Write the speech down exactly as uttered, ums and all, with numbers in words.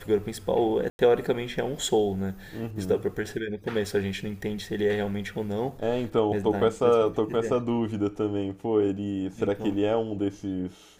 a figura principal é, teoricamente é um soul, né? Uhum. Isso dá pra perceber no começo, a gente não entende se ele é realmente ou não. É, então, tô com essa, tô com essa dúvida também. Pô, ele. Será então, que ele é um desses